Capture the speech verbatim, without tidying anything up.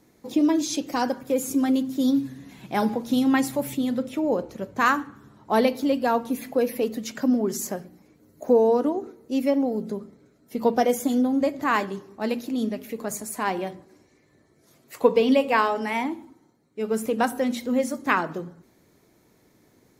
Um pouquinho mais esticada, porque esse manequim é um pouquinho mais fofinho do que o outro, tá? Olha que legal que ficou efeito de camurça. Couro e veludo. Ficou parecendo um detalhe. Olha que linda que ficou essa saia. Ficou bem legal, né? Eu gostei bastante do resultado.